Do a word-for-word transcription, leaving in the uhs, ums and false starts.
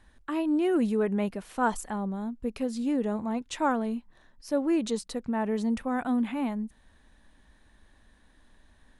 I knew you would make a fuss, Elma, because you don't like Charlie, so we just took matters into our own hands.